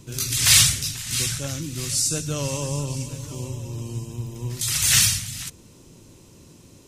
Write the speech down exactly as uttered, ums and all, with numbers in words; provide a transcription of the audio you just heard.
بخند و صدا کن.